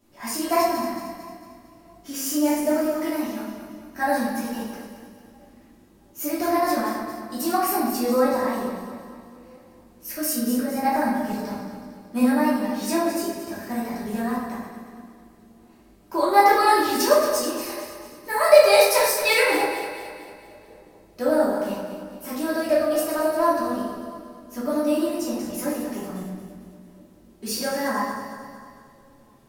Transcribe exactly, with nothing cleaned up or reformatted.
走り出したんだ。必死に足どこで動けないよう彼女についていく。すると彼女は一目散に厨房へと入る。少し入り組んだ中を抜けると、目の前には非常口と書かれた扉があった。こんなところに非常口？なんで天使ちゃん知ってるの？ドアを開け、先ほどいたゴミ捨て場のドアを通り、そこの出入り口へと急いで駆け込む。後ろからは、